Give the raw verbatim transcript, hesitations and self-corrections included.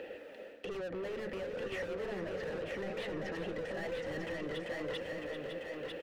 He would later be able to trade it on these road connections when he decides to enter into